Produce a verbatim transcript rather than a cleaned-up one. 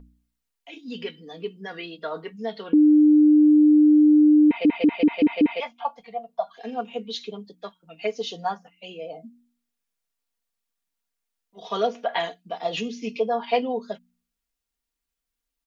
اي جبنه، جبنه بيضاء، جبنه توريج، لازم تحط كريمه طبخ. انا ما بحبش كريمه الطبخ، ما بحسش انها صحيه يعني. وخلاص بقى بقى جوسي كده وحلو وخفيف.